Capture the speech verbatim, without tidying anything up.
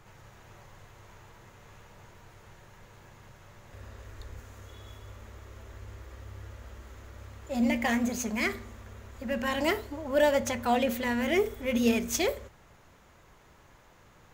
எண்ணெய் காஞ்சிருச்சுங்க. இப்போ பாருங்கள், ஊற வச்ச காலிஃப்ளவர் ரெடி ஆயிடுச்சு.